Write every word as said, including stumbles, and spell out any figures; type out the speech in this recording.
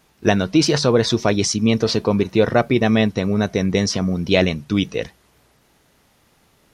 La noticia sobre su fallecimiento se convirtió rápidamente en una tendencia mundial en Twitter.